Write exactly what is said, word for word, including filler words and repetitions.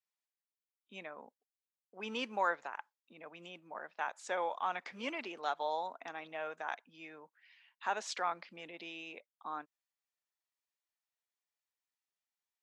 you know, we need more of that. You know, we need more of that. So on a community level, and I know that you have a strong community on